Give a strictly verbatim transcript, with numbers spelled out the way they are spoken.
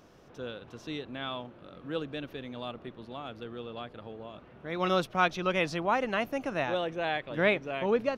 to, to see it now uh, really benefiting a lot of people's lives. They really like it a whole lot. Great. One of those products you look at and say, why didn't I think of that? Well, exactly. Great. Exactly. Well, we've got